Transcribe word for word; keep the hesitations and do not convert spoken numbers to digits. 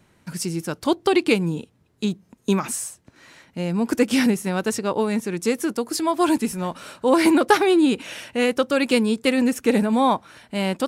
私実は鳥取県に い, います、えー、目的はですね、私が応援する ジェイツー 徳島ヴォルティスの応援のために、えー、鳥取県に行ってるんですけれども、えー、鳥